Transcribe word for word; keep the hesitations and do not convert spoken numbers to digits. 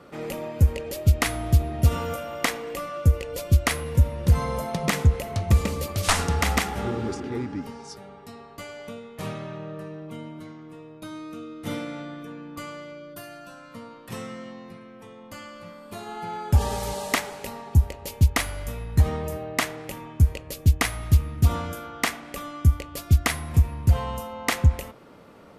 K-Beats.